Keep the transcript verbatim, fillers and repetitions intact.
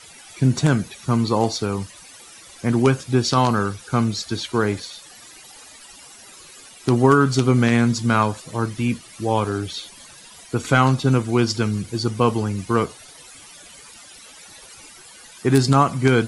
Contempt comes also, and with dishonor comes disgrace. The words of a man's mouth are deep waters. The fountain of wisdom is a bubbling brook. It is not good